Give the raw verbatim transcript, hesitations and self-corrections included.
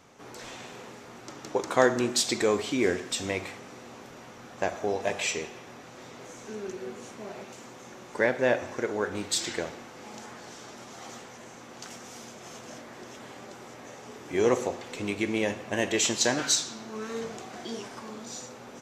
What card needs to go here to make that whole X shape? Mm, Grab that and put it where it needs to go. Beautiful. Can you give me a, an addition sentence?